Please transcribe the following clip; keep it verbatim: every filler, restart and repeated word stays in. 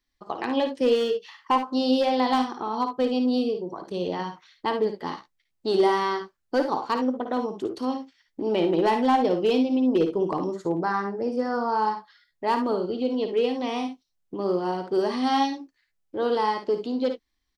Có năng lực thì học gì là là ờ, học về ngành gì thì cũng có thể à, làm được cả, chỉ là hơi khó khăn lúc bắt đầu một chút thôi. Mấy mấy bạn làm giáo viên thì mình biết cũng có một số bạn bây giờ à, ra mở cái doanh nghiệp riêng nè, mở à, cửa hàng, rồi là tự kinh doanh